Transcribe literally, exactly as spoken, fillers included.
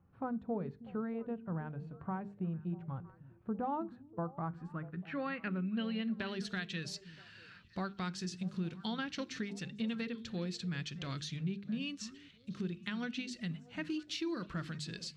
Fun toys curated around a surprise theme each month. For dogs, BarkBox is like the joy of a million belly scratches. BarkBoxes include all-natural treats and innovative toys to match a dog's unique needs, including allergies and heavy chewer preferences.